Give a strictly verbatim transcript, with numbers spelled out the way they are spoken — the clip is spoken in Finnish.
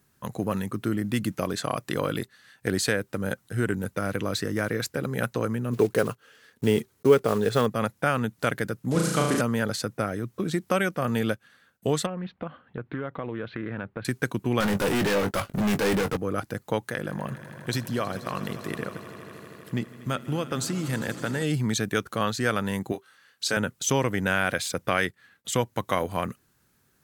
kuvan niin kuin tyylin digitalisaatio, eli, eli se, että me hyödynnetään erilaisia järjestelmiä toiminnan tukena, niin tuetaan ja sanotaan, että tämä on nyt tärkeää, että muistakaa pitää mielessä tämä juttu. Sitten tarjotaan niille osaamista ja työkaluja siihen, että sitten kun tulee niitä ideoita, niin niitä ideoita voi lähteä kokeilemaan ja sitten jaetaan niitä ideoita. Niin mä luotan siihen, että ne ihmiset, jotka on siellä niin kuin sen sorvin ääressä tai soppakauhan